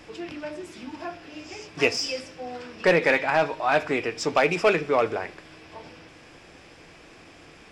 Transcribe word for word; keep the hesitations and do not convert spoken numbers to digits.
Which devices you have created? Yes. I P S phone. Correct, correct. I have I have created. So by default it will be all blank.